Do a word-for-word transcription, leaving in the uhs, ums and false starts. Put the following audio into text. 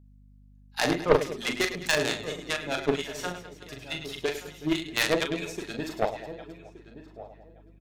À l'époque, les capitales d'indianapolis étaient une équipe affiliée des Red Wings de Détroit.